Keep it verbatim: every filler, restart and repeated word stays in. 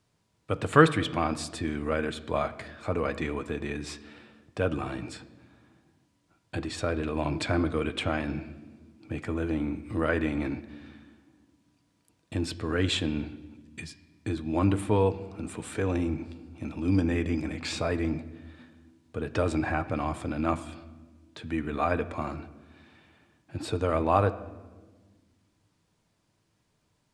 But the first response to writer's block, how do I deal with it, is deadlines. I decided a long time ago to try and make a living writing, and inspiration is, is wonderful and fulfilling and illuminating and exciting, but it doesn't happen often enough to be relied upon. And so there are a lot of